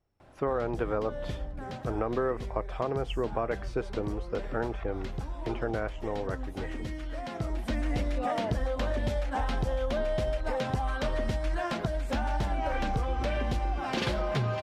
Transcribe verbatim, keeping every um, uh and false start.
Thoron developed a number of autonomous robotic systems that earned him international recognition.